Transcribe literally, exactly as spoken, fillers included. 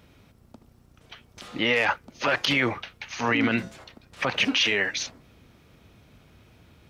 Yeah, fuck you, Freeman. Fuck your chairs.